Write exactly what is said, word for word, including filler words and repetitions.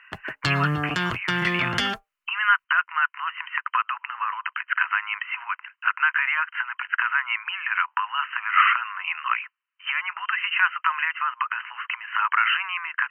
не воспринял ее всерьез. Именно так мы относимся к подобного рода предсказаниям сегодня. Однако реакция на предсказание Миллера была совершенно иной. Я не буду сейчас утомлять вас богословскими соображениями,